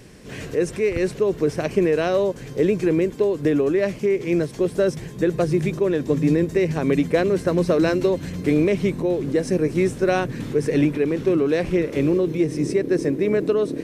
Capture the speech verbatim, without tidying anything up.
es que esto pues ha generado el incremento del oleaje en las costas del Pacífico en el continente americano. Estamos hablando que en México ya se registra pues el incremento del oleaje en unos diecisiete centímetros